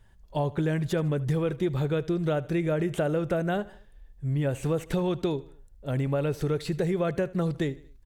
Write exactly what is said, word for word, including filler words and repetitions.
ऑकलँडच्या मध्यवर्ती भागातून रात्री गाडी चालवताना मी अस्वस्थ होतो आणि मला सुरक्षितही वाटत नव्हते.